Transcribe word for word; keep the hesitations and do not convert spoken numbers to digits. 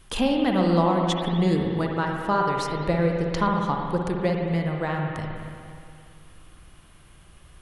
came in a large canoe when my fathers had buried the tomahawk with the red men around them.